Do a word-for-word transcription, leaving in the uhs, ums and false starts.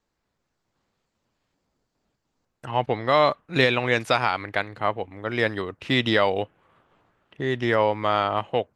อ๋อผมก็เรียนโรงเรียนสหเหมือนกันครับผมก็เรียนอยู่ที่เดียวที่เดียวมาหก